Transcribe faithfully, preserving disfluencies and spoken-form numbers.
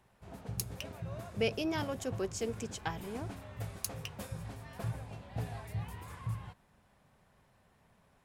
Be inyalo chopo chieng' tich ariyo